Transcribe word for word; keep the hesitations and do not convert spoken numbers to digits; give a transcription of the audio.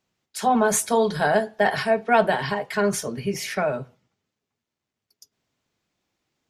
Thomas told her that her brother had cancelled his show.